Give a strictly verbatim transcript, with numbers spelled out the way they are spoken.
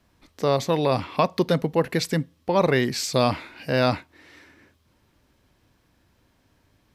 Taas ollaan Hattutemppu-podcastin parissa ja